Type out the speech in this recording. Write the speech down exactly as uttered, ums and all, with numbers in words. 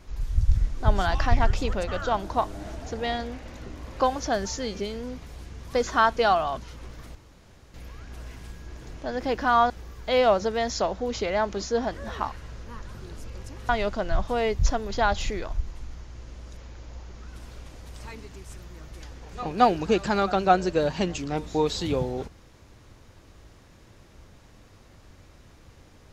那我们来看一下 Keep 的一个状况，这边工程师已经被擦掉了，但是可以看到 L 这边守护血量不是很好，那有可能会撑不下去哦。哦，那我们可以看到刚刚这个 Henge 那波是有。